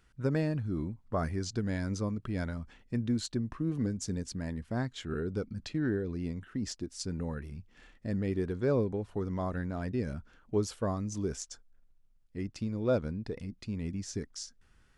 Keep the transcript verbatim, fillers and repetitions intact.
The man who, by his demands on the piano, induced improvements in its manufacture that materially increased its sonority and made it available for the modern idea, was Franz Liszt, eighteen eleven to eighteen eighty-six.